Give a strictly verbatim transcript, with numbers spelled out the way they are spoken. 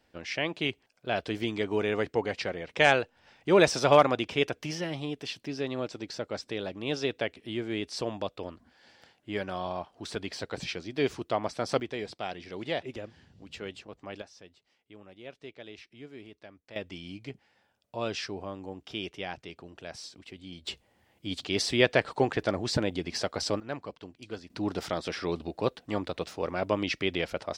senki. Lehet, hogy Vingegaardért vagy Pogačarért kell. Jó lesz ez a harmadik hét, a tizenhét és a tizennyolcadik szakasz tényleg nézzétek. Jövő hét szombaton jön a huszadik szakasz is az időfutam, aztán Szabi, te jössz Párizsra, ugye? Igen. Úgyhogy ott majd lesz egy jó nagy értékelés. Jövő héten pedig alsó hangon két játékunk lesz, úgyhogy így, így készüljetek. Konkrétan a huszonegyedik szakaszon nem kaptunk igazi Tour de France-os roadbookot, nyomtatott formában, mi is pé dé ef-et használunk.